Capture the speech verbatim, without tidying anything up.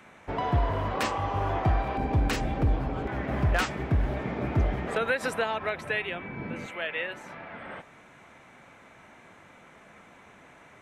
Yeah. So this is the Hard Rock Stadium. This is where it is.